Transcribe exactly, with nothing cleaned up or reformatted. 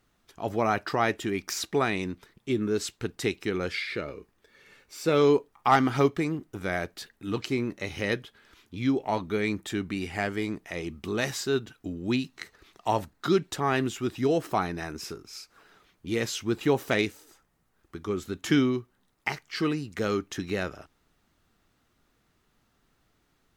of what I tried to explain in this particular show. So I'm hoping that looking ahead, you are going to be having a blessed week of good times with your finances. Yes, with your faith, because the two actually go together.